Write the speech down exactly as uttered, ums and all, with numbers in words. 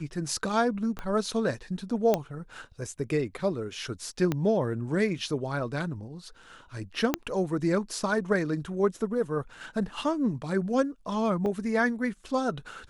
and sky-blue parasolette into the water, lest the gay colours should still more enrage the wild animals, I jumped over the outside railing towards the river, and hung by one arm over the angry flood,